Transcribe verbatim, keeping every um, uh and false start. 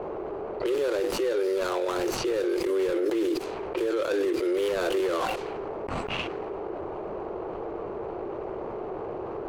Minit acel nyawa acel iwi abic kelo alip mia aryo.